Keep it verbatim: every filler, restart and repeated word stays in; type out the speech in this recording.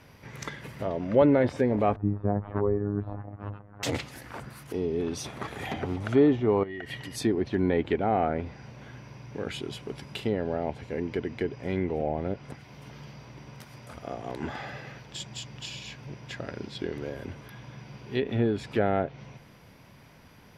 Um, one nice thing about these actuators is visually, if you can see it with your naked eye versus with the camera, I don't think I can get a good angle on it. Um, try and zoom in. It has got